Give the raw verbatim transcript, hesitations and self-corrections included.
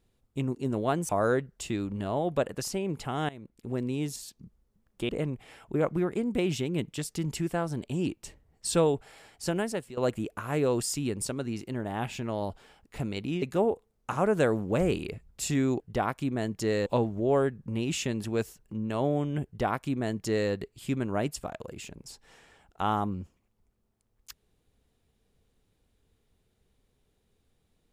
in in the ones hard to know, but at the same time, when these and we were, we were in Beijing just in two thousand eight. So sometimes I feel like the I O C and some of these international committees, they go out of their way to documented award nations with known documented human rights violations. Um,